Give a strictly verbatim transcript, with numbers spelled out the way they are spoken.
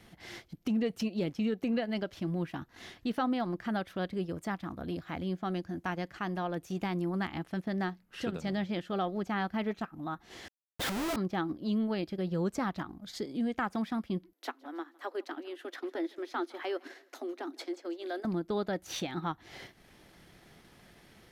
盯着眼睛就盯着那个屏幕上。一方面我们看到除了这个油价涨得厉害，另一方面可能大家看到了鸡蛋牛奶纷纷呢，政府前段时间也说了物价要开始涨了。除了我们讲因为这个油价涨，是因为大宗商品涨了嘛，它会涨运输成本什么上去，还有通胀，全球印了那么多的钱哈。